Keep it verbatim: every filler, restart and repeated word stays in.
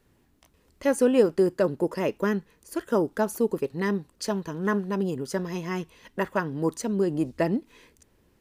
Theo số liệu từ Tổng cục Hải quan, xuất khẩu cao su của Việt Nam trong tháng năm năm hai nghìn không trăm hai mươi hai đạt khoảng một trăm mười nghìn tấn,